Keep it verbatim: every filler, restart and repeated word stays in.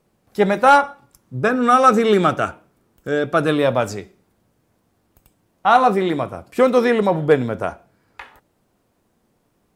Και μετά μπαίνουν άλλα διλήμματα, ε, Παντελή Αμπατζή. Άλλα διλήμματα. Ποιο είναι το δίλημμα που μπαίνει μετά?